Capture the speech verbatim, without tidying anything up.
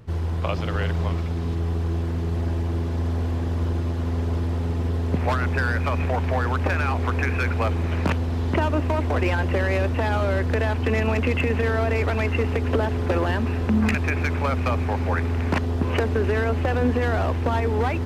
Positive rate of climate. Fort Ontario, South four forty, we're ten out for two six left. South four forty, Ontario Tower, good afternoon, wind two two zero at eight, runway two six left, clear land. two six left, South four forty. Cessna zero seven zero, fly right